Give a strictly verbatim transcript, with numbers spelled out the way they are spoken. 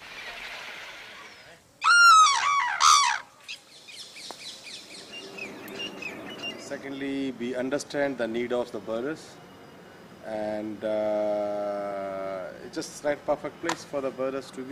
Secondly, we understand the need of the birders, and uh, it's just right perfect place for the birders to be.